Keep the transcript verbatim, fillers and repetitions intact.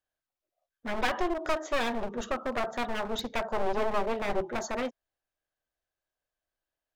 Mandatua bukatzean Gipuzkoako Batzar Nagusietako Miren Agelari plazara